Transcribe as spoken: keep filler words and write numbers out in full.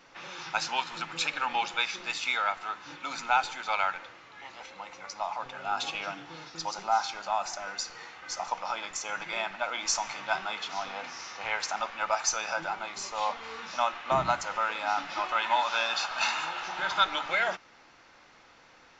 I suppose there was a particular motivation this year after losing last year's All-Ireland. Yeah, definitely, Michael. There was a lot of hurt there last year, and I suppose at last year's All-Stars, I saw a couple of highlights there of the game, and that really sunk in that night. You know, you had the hair stand up in your backside head that night. So, you know, a lot of lads are very, um, you know, very motivated. You're standing up where?